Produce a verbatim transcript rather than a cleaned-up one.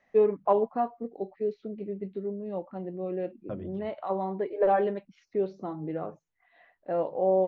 diyorum avukatlık okuyorsun gibi bir durumu yok. Hani böyle Tabii ki. ne alanda ilerlemek istiyorsan biraz e, o